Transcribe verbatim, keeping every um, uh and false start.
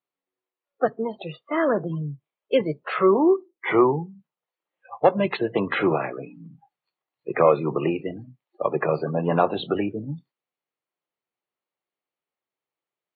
But, Mister Saladin, is it true? True? What makes the thing true, Irene? Because you believe in it? Or because a million others believe in it?